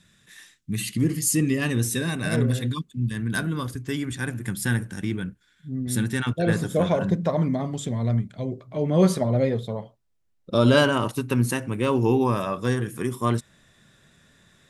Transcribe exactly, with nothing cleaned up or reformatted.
مش كبير في السن يعني، بس لا انا انا ايوه. بشجعه من, من قبل ما ارتيتا يجي، مش عارف بكام سنه تقريبا، مم. بسنتين او لا بس ثلاثه. ف بصراحه ارتيتا عامل معاه موسم عالمي، او او مواسم عالميه بصراحه. اه لا لا ارتيتا من ساعه ما جه وهو غير الفريق خالص.